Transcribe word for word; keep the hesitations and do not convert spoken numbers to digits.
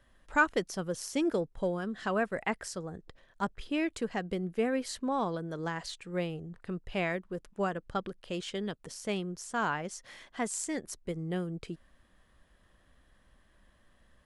Profits of a single poem, however excellent, appear to have been very small in the last reign, compared with what a publication of the same size has since been known to